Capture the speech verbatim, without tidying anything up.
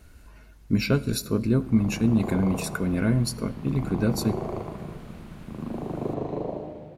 Вмешательство для уменьшения экономического неравенства и ликвидации